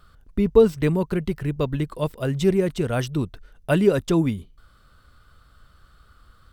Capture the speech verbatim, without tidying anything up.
people's Democratic Republic of अल्जेरियाचे राजदूत Ali Achoui